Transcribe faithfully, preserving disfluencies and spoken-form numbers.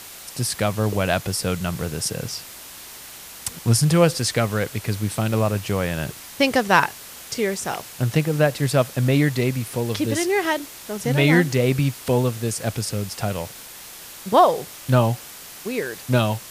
discover what episode number this is. Listen to us discover it because we find a lot of joy in it. Think of that to yourself. And think of that to yourself. And may your day be full of Keep this. Keep it in your head. Don't say it May your day be full of this episode's title. Whoa. No. Weird. No.